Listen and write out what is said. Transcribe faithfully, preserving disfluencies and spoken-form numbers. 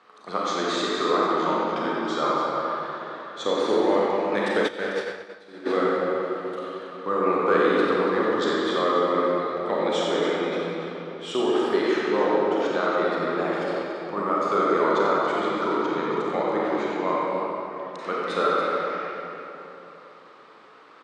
There's actually six Orangos on doing it themselves. So I thought, right, next best bet to uh, where I want to be is on the opposite. So I um, got on the swim and saw a fish roll just down here to the left, probably about thirty yards out, which was encouraging. It was quite a big fish as well. But uh,